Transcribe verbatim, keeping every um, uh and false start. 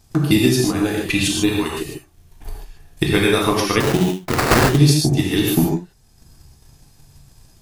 geht es in meiner Episode heute. Ich werde davon sprechen, Ranglisten, die helfen,